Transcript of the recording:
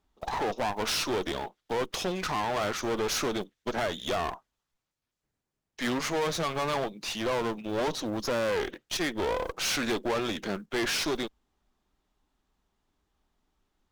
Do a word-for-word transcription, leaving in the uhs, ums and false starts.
刻画和设定和通常来说的设定不太一样。比如说像刚才我们提到的魔族在这个世界观里边被设定